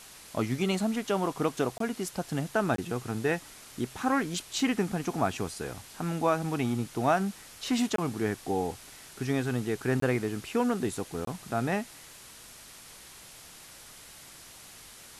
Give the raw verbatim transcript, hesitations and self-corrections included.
어, 육 이닝 삼 실점으로 그럭저럭 퀄리티 스타트는 했단 말이죠. 그런데 이 팔월 이십칠일 등판이 조금 아쉬웠어요. 삼과 삼분의 이 이닝 동안 칠 실점을 무려 했고, 그 중에서는 이제 그랜달에게 내준 피홈런도 있었고요. 그 다음에